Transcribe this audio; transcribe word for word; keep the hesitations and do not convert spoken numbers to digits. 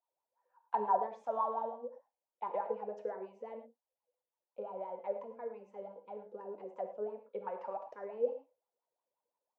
another someone that everything happens for a reason. And then everything for a reason, and everything is thankfully in my top three.